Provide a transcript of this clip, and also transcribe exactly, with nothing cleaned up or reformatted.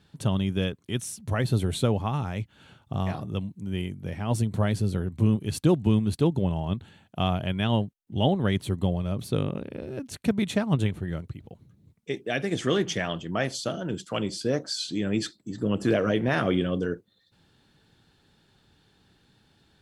Tony, that its prices are so high. Uh, yeah. the, the the housing prices are boom. It's still boom. It's still going on, uh, and now loan rates are going up. So it could be challenging for young people. It, I think it's really challenging. My son, who's twenty-six, you know, he's he's going through that right now. You know, they're